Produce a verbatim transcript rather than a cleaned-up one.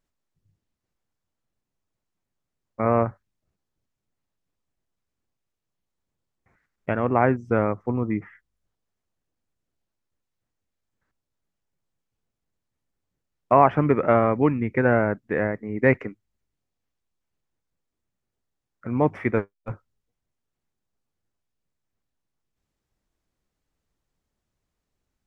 اه، يعني اقول له عايز آه، فول نضيف. اه، عشان بيبقى بني كده د- يعني داكن. المطفي ده.